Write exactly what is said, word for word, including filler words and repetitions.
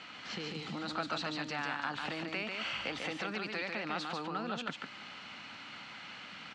Sí, unos cuantos años ya al frente. El centro de Vitoria, que además fue uno de los